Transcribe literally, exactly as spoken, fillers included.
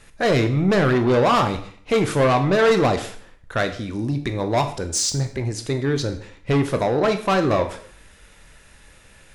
"Hey, marry will I! Hey for a merry life!" cried he, leaping aloft and snapping his fingers, and "Hey for the life I love!"